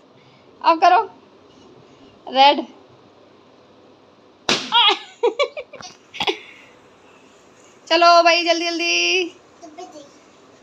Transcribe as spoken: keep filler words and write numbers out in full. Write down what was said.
अब करो रेड। चलो भाई जल्दी जल्दी।